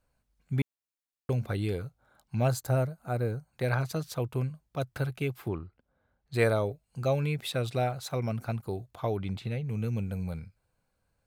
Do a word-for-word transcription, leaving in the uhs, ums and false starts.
बिथांनाव दंफायो मझधार आरो देरहासाद सावथुन पत्थर के फूल, जेराव गावनि फिसाज्ला सलमान खानखौ फाव दिन्थिनाय नुनो मोनदोंमोन।